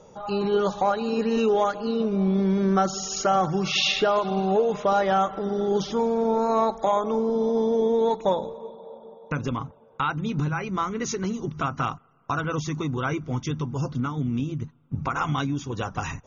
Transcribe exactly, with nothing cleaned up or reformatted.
الخير وإن مسه الشر فيئوس قنوط। तर्जमा, आदमी भलाई मांगने से नहीं उकताता और अगर उसे कोई बुराई पहुंचे तो बहुत नाउम्मीद, बड़ा मायूस हो जाता है।